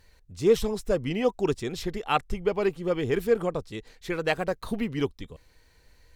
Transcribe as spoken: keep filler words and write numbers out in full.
যে সংস্থায় বিনিয়োগ করেছেন সেটি আর্থিক ব্যাপারে কীভাবে হেরফের ঘটাচ্ছে সেটা দেখাটা খুবই বিরক্তিকর।